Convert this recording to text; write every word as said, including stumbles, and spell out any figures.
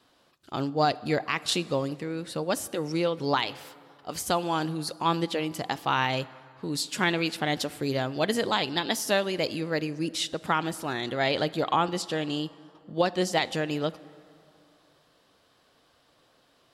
on what you're actually going through. So what's the real life of someone who's on the journey to F I, who's trying to reach financial freedom? What is it like? Not necessarily that you already reached the promised land, right? Like you're on this journey. What does that journey look like?